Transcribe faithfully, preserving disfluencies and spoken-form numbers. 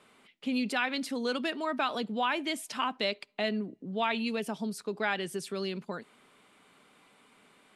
Can you dive into a little bit more about like why this topic and why you as a homeschool grad is this really important?